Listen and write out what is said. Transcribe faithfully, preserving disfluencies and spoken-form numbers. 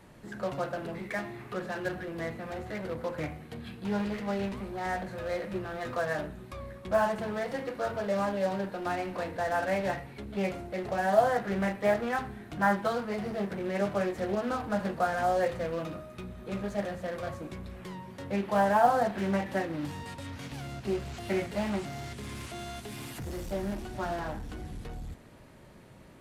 J Música, cursando el primer semestre del grupo G, y hoy les voy a enseñar a resolver binomio al cuadrado. Para resolver este tipo de problemas debemos de tomar en cuenta la regla, que es el cuadrado del primer término más dos veces el primero por el segundo más el cuadrado del segundo. Y esto se resuelve así. El cuadrado del primer término, que es tres eme, tres eme cuadrado,